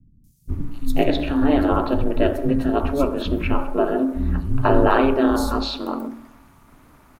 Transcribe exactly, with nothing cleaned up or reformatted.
Er ist verheiratet mit der Literaturwissenschaftlerin Aleida Assmann.